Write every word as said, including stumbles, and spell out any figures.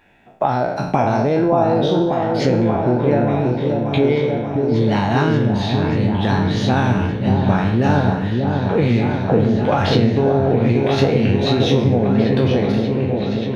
Paralelo a eso, se me ocurre a mí que la danza, el danzar, el bailar, eh, como haciendo ejercicios, movimientos